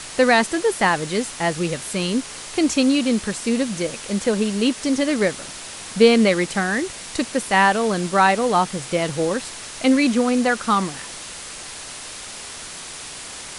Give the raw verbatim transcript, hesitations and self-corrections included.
The rest of the savages, as we have seen, continued in pursuit of Dick until he leaped into the river. Then they returned, took the saddle and bridle off his dead horse, and rejoined their comrade.